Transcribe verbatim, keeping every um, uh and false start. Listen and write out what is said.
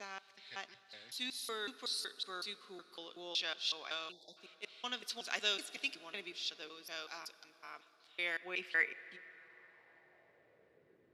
that that super super super super cool show. I think it's one of it's one. I thought I think it's one of the shows. Um, where where if you're